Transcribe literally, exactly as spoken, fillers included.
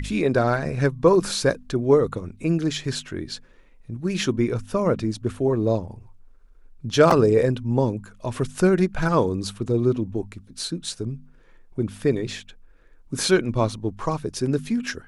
She and I have both set to work on English histories, and we shall be authorities before long. Jolly and Monk offer thirty pounds for the little book if it suits them, when finished, with certain possible profits in the future.